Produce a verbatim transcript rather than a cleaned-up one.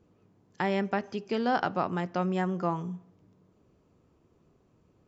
I am particular about my Tom Yam Goong